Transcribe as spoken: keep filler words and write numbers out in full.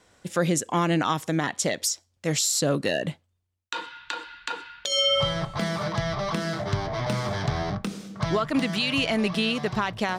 for his on and off the mat tips. They're so good. Welcome to Beauty and the Gi, the podcast